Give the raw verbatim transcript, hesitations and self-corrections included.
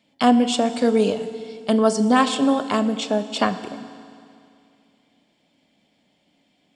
amateur career and was a national amateur champion.